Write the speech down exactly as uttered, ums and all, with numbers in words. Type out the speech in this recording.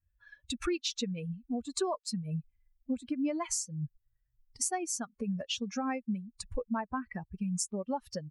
to preach to me, or to talk to me, or to give me a lesson, to say something that shall drive me to put my back up against Lord Lufton.